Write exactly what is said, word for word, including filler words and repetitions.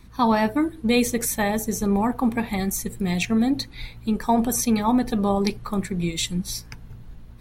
However, basic S A S is a more comprehensive measurement, encompassing all metabolic contributions.